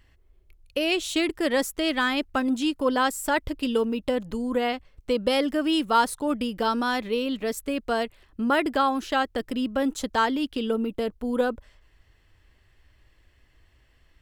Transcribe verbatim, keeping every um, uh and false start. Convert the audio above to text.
एह् शिड़क रस्ते राहें पणजी कोला सट्ठ किलोमीटर दूर ऐ ते Belagavi Vasco D gamma rail रस्ते पर मडगाँव शा तकरीबन छताली किलोमीटर पूरब